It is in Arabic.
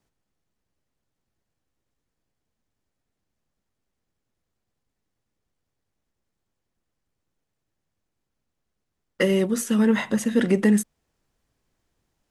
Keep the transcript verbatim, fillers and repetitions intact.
آه، بص هو انا بحب اسافر جدا.